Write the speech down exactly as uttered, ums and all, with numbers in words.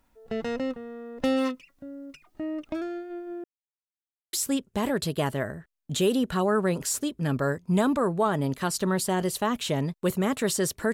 Sleep better together. J D Power ranks Sleep Number number one in customer satisfaction with mattresses purchased